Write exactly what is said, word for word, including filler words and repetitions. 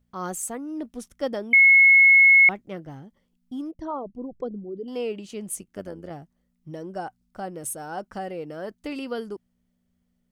ಆ ಸಣ್ ಪುಸ್ತಕದ್ ಅಂಗ್ಡಿ ಕಪಾಟ್ನ್ಯಾಗ ಇಂಥಾ ಅಪರೂಪದ್ ಮೊದಲ್ನೇ ಎಡಿಷನ್ ಸಿಕ್ಕದಂದ್ರ ನಂಗ ಕನಸಾ ಖರೆನ ತಿಳಿವಲ್ದು.